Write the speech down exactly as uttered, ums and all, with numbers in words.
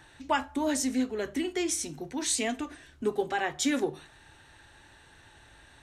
quatorze vírgula trinta e cinco por cento no comparativo